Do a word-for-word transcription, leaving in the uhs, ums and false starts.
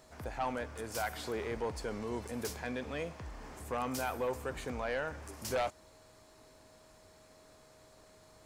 The helmet is actually able to move independently from that low friction layer. The